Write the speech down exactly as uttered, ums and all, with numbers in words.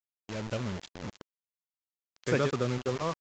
Я давно не читал. Когда-то давно-давно